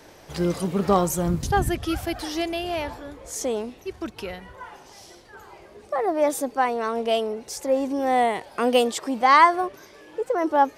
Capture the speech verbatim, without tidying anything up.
De Rebordosa. Estás aqui feito G N R? Sim. E porquê? Para ver se apanho alguém distraído, alguém descuidado e também para